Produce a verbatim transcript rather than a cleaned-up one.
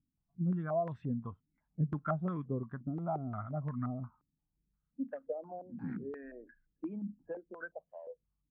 no llegaba a doscientos. En tu caso, doctor, ¿qué tal la, la jornada? Pasamos eh, sin ser sobrepasados.